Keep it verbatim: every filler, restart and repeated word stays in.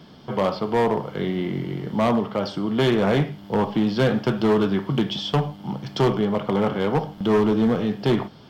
baasaboor ay maamulkaasi uu leeyahay oo fiisa inta dawladda ku dhajiso Ethiopia marka laga reebo dawladnimo intay